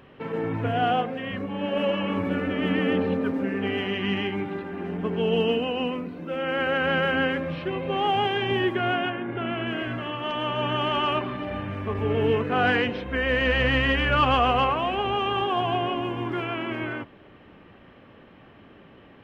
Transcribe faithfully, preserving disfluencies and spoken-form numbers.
Wer die Mondlicht blinkt, wohnst in schweigende Nacht, wo kein Speer